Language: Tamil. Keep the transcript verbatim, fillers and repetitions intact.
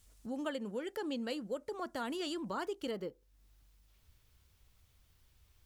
உங்களின் ஒழுக்கமின்மை ஒட்டுமொத்த அணியையும் பாதிக்கிறது.